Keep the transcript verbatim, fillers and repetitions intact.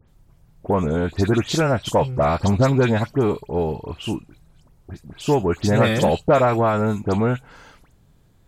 권을 제대로 실현할 수가 없다. 정상적인 학교 어, 수, 수업을 진행할 네. 수가 없다라고 하는 점을